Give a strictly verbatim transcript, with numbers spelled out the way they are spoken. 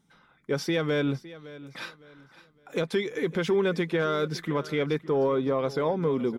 Jag ser väl... Jag ty- personligen tycker jag det skulle vara trevligt att göra sig av med Ullugård.